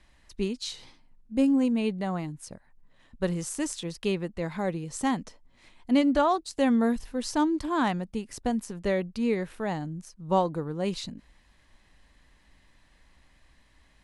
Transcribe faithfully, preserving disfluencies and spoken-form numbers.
speech, Bingley made no answer, but his sisters gave it their hearty assent, and indulged their mirth for some time at the expense of their dear friend's vulgar relations.